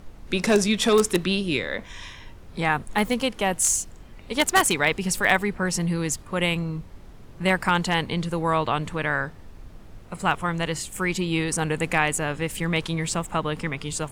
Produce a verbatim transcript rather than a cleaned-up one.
because you chose to be here. Yeah, I think it gets it gets messy, right? Because for every person who is putting their content into the world on Twitter, a platform that is free to use under the guise of if you're making yourself public, you're making yourself